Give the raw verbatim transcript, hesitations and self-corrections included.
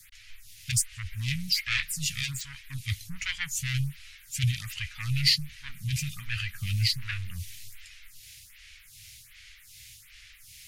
Das Problem stellt sich also in akuterer Form für die afrikanischen und mittelamerikanischen Länder.